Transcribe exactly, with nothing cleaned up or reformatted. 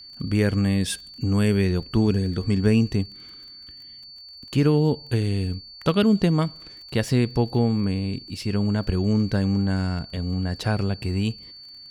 viernes nueve de octubre del dos mil veinte, quiero eh, tocar un tema que hace poco me hicieron una pregunta en una, en una charla que di